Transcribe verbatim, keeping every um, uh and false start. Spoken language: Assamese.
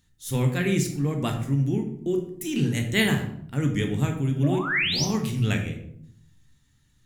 চৰকাৰী স্কুলৰ বাথৰুমবোৰ অতি লেতেৰা আৰু ব্যৱহাৰ কৰিবলৈ বৰ ঘিণ লাগে।